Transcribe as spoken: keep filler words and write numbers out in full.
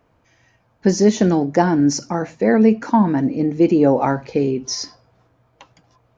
Positional guns are fairly common in video arcades.